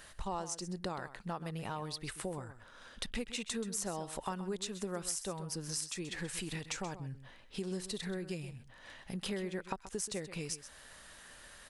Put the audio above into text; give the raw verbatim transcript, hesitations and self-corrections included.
paused in the dark not many hours before, to picture to himself on which of the rough stones of the street her feet had trodden, he lifted her again, and carried her up the staircase,